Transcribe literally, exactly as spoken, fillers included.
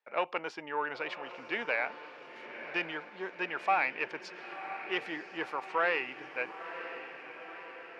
openness in your organization where you can do that, then you're, you're then you're fine. If it's if you if you're afraid that